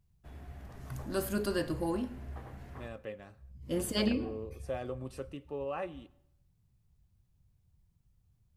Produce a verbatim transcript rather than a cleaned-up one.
los frutos de tu hobby. Me da pena. ¿En serio? Pero, o sea, lo mucho tipo, ay,